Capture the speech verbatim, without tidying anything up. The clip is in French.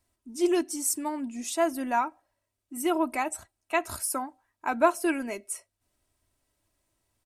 dix lotissement du Chazelas, zéro quatre, quatre cents à Barcelonnette